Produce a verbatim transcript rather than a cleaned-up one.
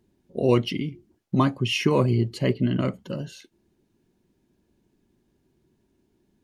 orgy, Mike was sure he had taken an overdose.